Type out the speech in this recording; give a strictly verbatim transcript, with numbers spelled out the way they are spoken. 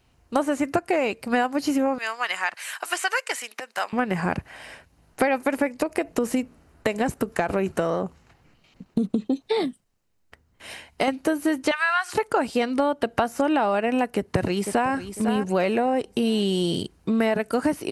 No sé, siento que, que me da muchísimo miedo manejar. A pesar de que sí he intentado manejar. Pero perfecto que tú sí tengas tu carro y todo. Entonces ya me vas recogiendo, te paso la hora en la que aterriza mi vuelo y me recoges